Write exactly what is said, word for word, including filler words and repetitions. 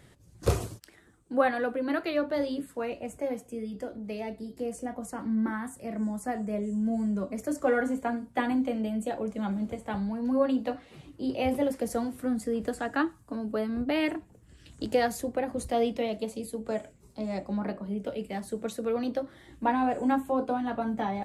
Bueno, lo primero que yo pedí fue este vestidito de aquí, que es la cosa más hermosa del mundo. Estos colores están tan en tendencia últimamente, está muy muy bonito. Y es de los que son frunciditos acá, como pueden ver. Y queda súper ajustadito y aquí así súper eh, como recogidito y queda súper súper bonito. Van a ver una foto en la pantalla